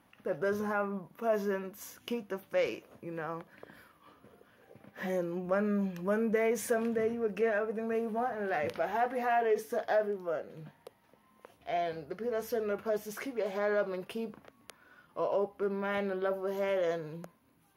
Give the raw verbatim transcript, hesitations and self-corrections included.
that doesn't have presents, keep the faith, you know. And one one day, someday, you will get everything that you want in life. But happy holidays to everyone. And the people that send the presents, keep your head up and keep an open mind and level head and